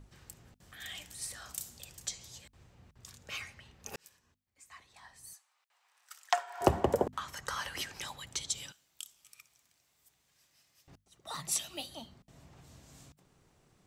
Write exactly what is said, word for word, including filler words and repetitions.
I'm so into you. Marry me. Is that a yes? Avocado, you know what to do. Sponsor me.